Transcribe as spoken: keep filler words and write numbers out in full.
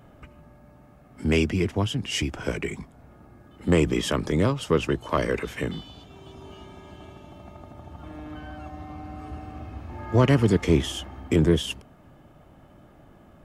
Maybe it wasn't sheep herding. Maybe something else was required of him. Whatever the case, in this